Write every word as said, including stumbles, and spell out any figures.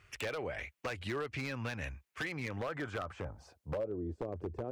Getaway, like European linen, premium luggage options, buttery soft Italian.